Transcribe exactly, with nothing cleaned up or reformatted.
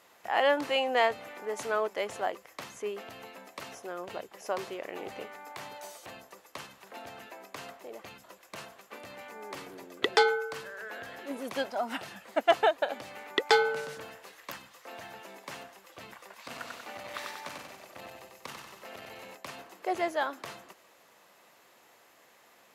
I don't think that the snow tastes like sea snow, like salty or anything. Mira. Mm. This is too tough. ¿Qué es eso?